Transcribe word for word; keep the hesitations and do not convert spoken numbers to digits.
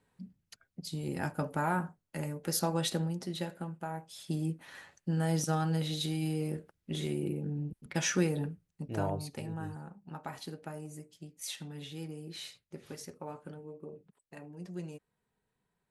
de acampar, é, o pessoal gosta muito de acampar aqui nas zonas de, de cachoeira. Então, Nossa, que tem delícia. uma, uma parte do país aqui que se chama Gerês. Depois você coloca no Google. É muito bonito.